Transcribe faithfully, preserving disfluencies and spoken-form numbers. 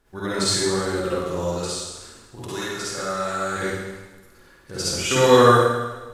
We're gonna see where I ended up with all this. We'll delete this guy. Yes, I'm sure.